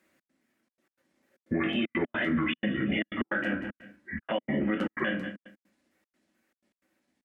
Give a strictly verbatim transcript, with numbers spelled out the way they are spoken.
When he saw Henderson in his garden, he called over the print.